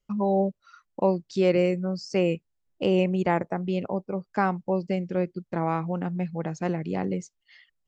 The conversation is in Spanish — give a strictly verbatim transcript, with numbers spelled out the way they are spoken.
o, o quieres, no sé, eh, mirar también otros campos dentro de tu trabajo, unas mejoras salariales.